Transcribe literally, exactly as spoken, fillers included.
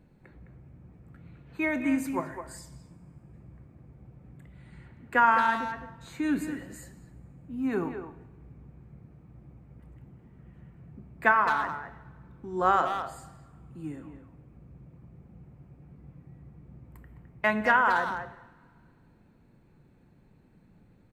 Hear these words. God chooses you. God loves you. And God